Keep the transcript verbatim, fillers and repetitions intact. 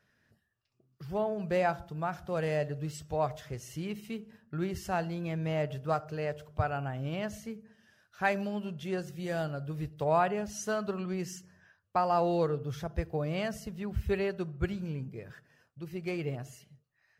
João Humberto Martorelli, do Sport Recife, Luiz Salim Emed, do Atlético Paranaense, Raimundo Dias Viana, do Vitória, Sandro Luiz Palaoro, do Chapecoense, Wilfredo Brinlinger, do Figueirense.